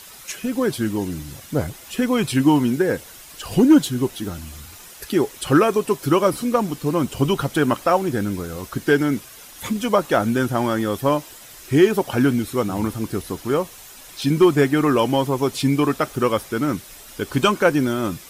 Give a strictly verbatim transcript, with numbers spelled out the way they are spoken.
최고의 즐거움입니다. 네. 최고의 즐거움인데 전혀 즐겁지가 않아요. 특히 전라도 쪽 들어간 순간부터는 저도 갑자기 막 다운이 되는 거예요. 그때는 삼 주밖에 안 된 상황이어서 계속 관련 뉴스가 나오는 상태였었고요. 진도 대교를 넘어서서 진도를 딱 들어갔을 때는 그 전까지는